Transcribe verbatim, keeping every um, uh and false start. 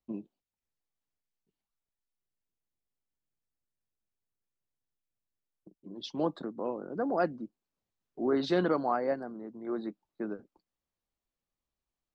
مم. مش مطرب، اه ده مؤدي وجينرا معينة من الميوزك كده.